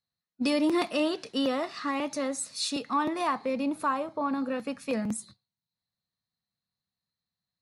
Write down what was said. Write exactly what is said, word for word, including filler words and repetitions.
During her eight-year hiatus, she only appeared in five pornographic films.